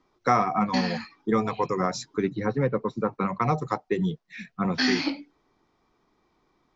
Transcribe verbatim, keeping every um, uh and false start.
があのいろんなことがしっくりき始めた年だったのかなと勝手にあの推